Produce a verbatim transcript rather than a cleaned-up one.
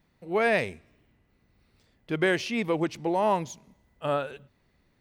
way to Beersheba, which belongs uh,